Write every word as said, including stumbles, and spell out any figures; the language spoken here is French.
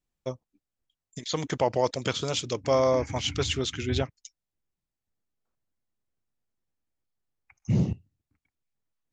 Il me semble que par rapport à ton personnage, ça doit pas. Enfin, je sais pas si tu vois ce que je veux dire.